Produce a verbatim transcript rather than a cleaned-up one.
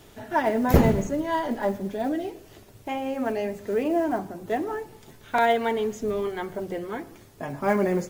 Hi, my name is Sinja and I'm from Germany. Hey, my name is Karina and I'm from Denmark. Hi, my name is Simone and I'm from Denmark. And hi, my name is